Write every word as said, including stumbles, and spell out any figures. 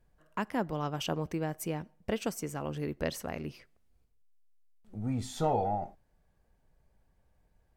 Aká bola vaša motivácia? Prečo ste založili Persweilich? We saw